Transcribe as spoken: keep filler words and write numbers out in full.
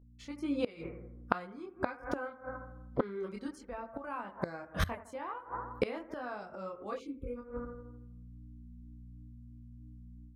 шитией. Они как-то м, ведут себя аккуратно, хотя это э, очень...